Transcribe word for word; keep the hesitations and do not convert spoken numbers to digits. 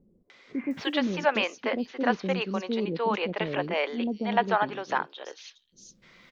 Successivamente si trasferì con i genitori e tre fratelli nella zona di Los Angeles.